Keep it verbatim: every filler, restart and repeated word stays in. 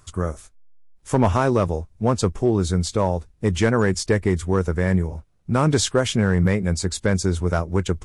growth. From a high level, once a pool is installed, it generates decades worth of annual, non-discretionary maintenance expenses without which a